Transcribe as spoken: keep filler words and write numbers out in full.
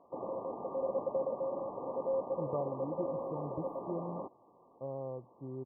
Überlege ich so ein bisschen, äh, geht